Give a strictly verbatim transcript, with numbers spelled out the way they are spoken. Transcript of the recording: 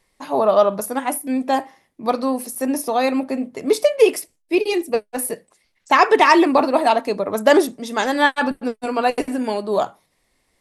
صح ولا غلط؟ بس انا حاسه ان انت برضو في السن الصغير ممكن ت... مش تدي اكسبيرينس، بس ساعات بتعلم برضو الواحد على كبر. بس ده مش مش معناه ان انا بنورماليز الموضوع.